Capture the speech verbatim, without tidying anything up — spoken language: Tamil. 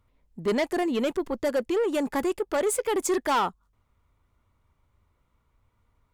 தினகரன் இணைப்பு புத்தகத்தில் என் கதைக்கு பரிசு கிடைச்சிருக்கா?